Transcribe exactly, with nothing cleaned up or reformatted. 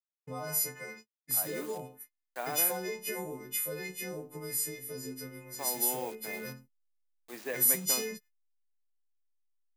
Aí o cara falou, velho. Pois é, como é que tá?